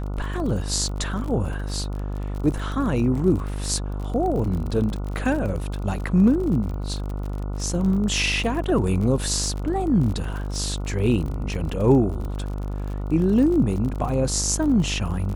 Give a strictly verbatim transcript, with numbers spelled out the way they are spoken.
palace towers, with high roofs horned and curved like moons, some shadowing of splendour strange and old, illumined by a sunshine